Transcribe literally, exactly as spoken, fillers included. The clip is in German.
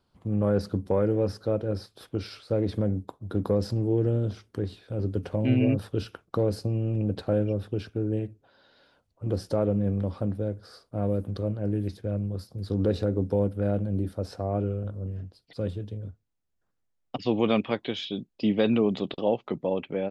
ein neues Gebäude, was gerade erst frisch, sage ich mal, gegossen wurde. Sprich, also Beton war Mhm. frisch gegossen, Metall war frisch gelegt. Und dass da dann eben noch Handwerksarbeiten dran erledigt werden mussten. So Löcher gebohrt werden in die Fassade und solche Dinge. Also wo dann praktisch die Wände und so draufgebaut werden.